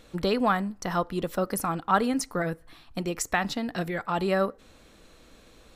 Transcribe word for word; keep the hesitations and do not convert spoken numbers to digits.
Day one to help you to focus on audience growth and the expansion of your audio